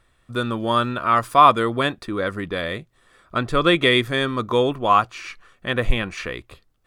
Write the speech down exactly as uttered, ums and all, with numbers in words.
than the one our father went to every day, until they gave him a gold watch and a handshake.